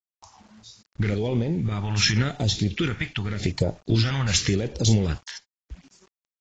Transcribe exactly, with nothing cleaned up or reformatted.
Gradualment va evolucionar a escriptura pictogràfica usant un estilet esmolat.